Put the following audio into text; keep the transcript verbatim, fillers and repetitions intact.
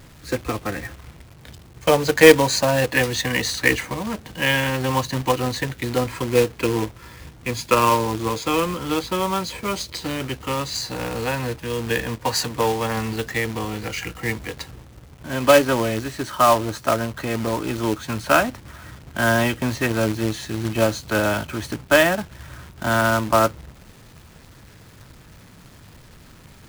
separate. From the cable side everything is straightforward. Uh, the most important thing is don't forget to install those, those elements first, uh, because uh, then it will be impossible when the cable is actually crimped. And by the way, this is how the Starlink cable is looks inside. Uh, you can see that this is just a twisted pair, uh, but